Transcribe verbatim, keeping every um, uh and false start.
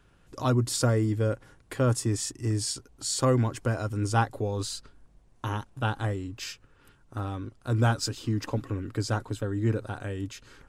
I would say that Curtis is so much better than Zach was at that age. Um, and that's a huge compliment because Zach was very good at that age.